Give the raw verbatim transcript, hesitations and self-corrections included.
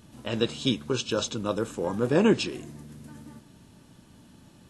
and that heat was just another form of energy.